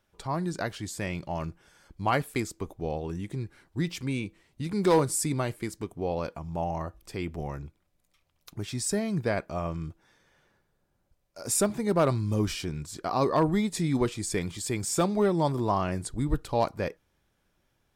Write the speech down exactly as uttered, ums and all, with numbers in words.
Tanya's actually saying on my Facebook wall, and you can reach me, you can go and see my Facebook wall at Amar Taborn. But she's saying that um, something about emotions. I'll, I'll read to you what she's saying. She's saying somewhere along the lines, we were taught that